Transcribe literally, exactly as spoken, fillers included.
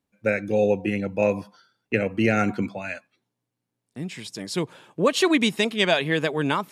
that goal of being above, you know, beyond compliant. Interesting. So what should we be thinking about here that we're not